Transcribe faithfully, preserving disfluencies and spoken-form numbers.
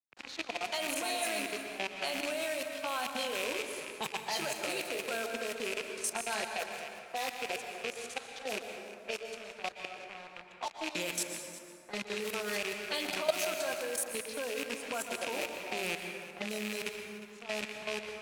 And wearing, and wearing high heels. She was beautiful for her heels. I know, but fabulous. It's such a yes. And delivery. And cultural diversity too is wonderful. Yeah. And then the